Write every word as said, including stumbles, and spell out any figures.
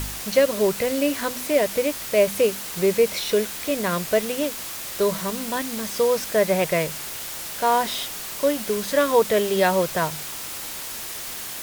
जब होटल ने हमसे अतिरिक्त पैसे विविध शुल्क के नाम पर लिए तो हम मन मसोस कर रह गए। काश कोई दूसरा होटल लिया होता।